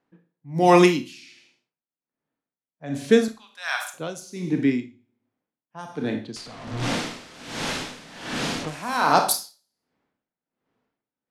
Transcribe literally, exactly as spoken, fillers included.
more leash. And physical death does seem to be happening to some. Perhaps